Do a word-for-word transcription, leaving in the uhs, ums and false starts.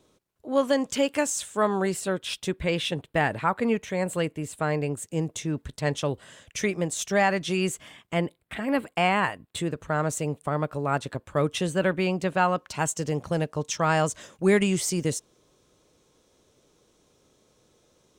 Well, then take us from research to patient bed. How can you translate these findings into potential treatment strategies and kind of add to the promising pharmacologic approaches that are being developed, tested in clinical trials? Where do you see this?